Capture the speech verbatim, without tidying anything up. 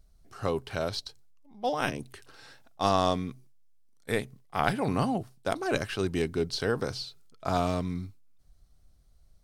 protest blank. Um, hey, I don't know. That might actually be a good service. Um,